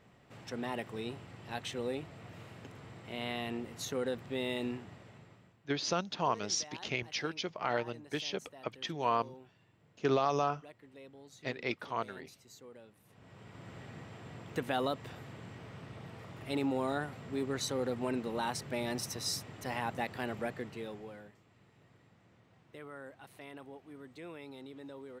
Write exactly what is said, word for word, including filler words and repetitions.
dramatically, actually. And it's sort of been... Their son Thomas became Church of Ireland Bishop of Tuam, Killala, and A. Connery. To sort of develop anymore. We were sort of one of the last bands to, to have that kind of record deal where they were a fan of what we were doing, and even though we were